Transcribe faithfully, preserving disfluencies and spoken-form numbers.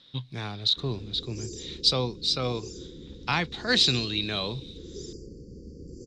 Nah, that's cool. That's cool, man. So, so I personally know